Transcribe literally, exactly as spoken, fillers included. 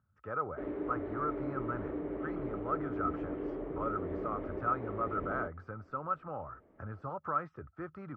Getaway, like European linen, premium luggage options, buttery soft Italian leather bags, and so much more. And it's all priced at fifty to